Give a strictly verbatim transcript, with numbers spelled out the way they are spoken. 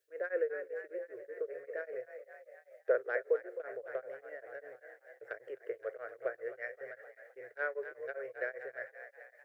ไม่ได้เลยในชีวิตอยู่ที่ตัวเองไม่ได้เลยแต่หลายคนที่มาบอกตอนนี้เนี่ยนั่นภาษาอังกฤษเก่งกว่าตอนอนุบาลเยอะแยะใช่ไหมกินข้าวก็กินข้าวเองได้ใช่ไหม